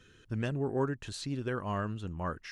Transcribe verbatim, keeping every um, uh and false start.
The men were ordered to see to their arms and march.